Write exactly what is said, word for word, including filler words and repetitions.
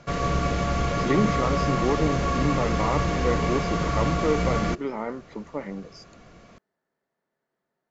Schlingpflanzen wurden ihm beim Warten in der Großen Krampe bei Müggelheim zum Verhängnis.